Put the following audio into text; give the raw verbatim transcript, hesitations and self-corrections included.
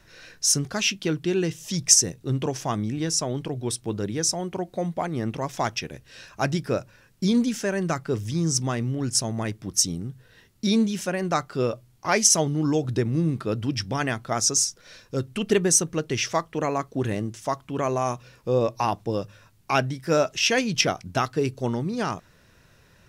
sunt ca și cheltuielile fixe într-o familie sau într-o gospodărie sau într-o companie, într-o afacere. Adică, indiferent dacă vinzi mai mult sau mai puțin, indiferent dacă ai sau nu loc de muncă, duci bani acasă, tu trebuie să plătești factura la curent, factura la uh, apă. Adică și aici, dacă economia